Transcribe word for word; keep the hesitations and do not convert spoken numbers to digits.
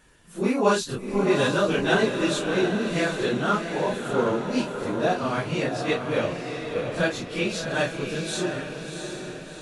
If we was to put in another night this way, we'd have to knock off for a week to let our hands get well. Touch a case knife with them soon.